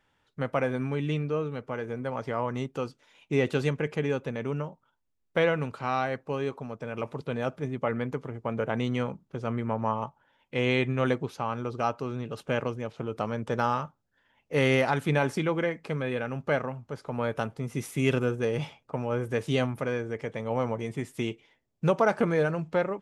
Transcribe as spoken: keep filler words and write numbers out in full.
Me parecen muy lindos, me parecen demasiado bonitos y de hecho siempre he querido tener uno, pero nunca he podido como tener la oportunidad, principalmente porque cuando era niño, pues a mi mamá eh, no le gustaban los gatos, ni los perros, ni absolutamente nada. Eh, al final sí logré que me dieran un perro, pues como de tanto insistir desde, como desde siempre, desde que tengo memoria, insistí. No para que me dieran un perro,